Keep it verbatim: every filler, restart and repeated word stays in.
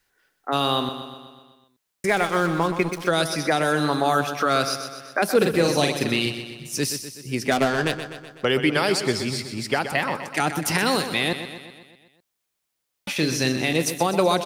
Um, he's got to earn Monken's trust. He's got to earn Lamar's trust. That's what it feels like to me. It's just he's got to earn it. But it'd be nice because he's he's got talent. Got the talent, man. And and it's fun to watch